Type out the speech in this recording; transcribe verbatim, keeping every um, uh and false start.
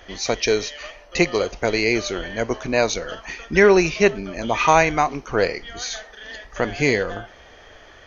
such as Tiglath-Pileser, Nebuchadnezzar, nearly hidden in the high mountain crags. From here,